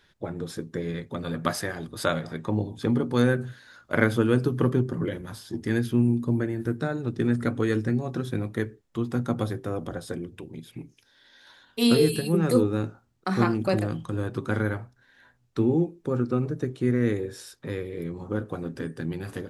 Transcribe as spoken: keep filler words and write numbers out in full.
cuando se te, cuando le pase algo, ¿sabes? De cómo siempre poder resolver tus propios problemas. Si tienes un inconveniente tal, no tienes que apoyarte en otro, sino que tú estás capacitado para hacerlo tú mismo. Oye, tengo Y una tú, duda ajá, con, con lo, cuéntame. con lo de tu carrera. ¿Tú por dónde te quieres eh, mover cuando te termines de